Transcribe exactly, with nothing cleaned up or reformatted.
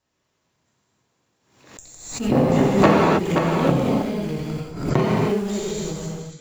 И